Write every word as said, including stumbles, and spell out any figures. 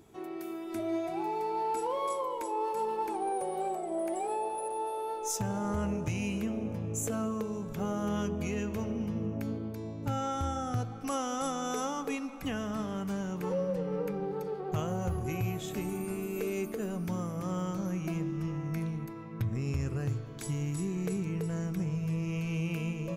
ശാന്തിയും സൗഭാഗ്യവും ആത്മാവിൻ ജ്ഞാനവും അഭിഷേകമായി എന്നിൽ നിറയ്ക്കണമേ.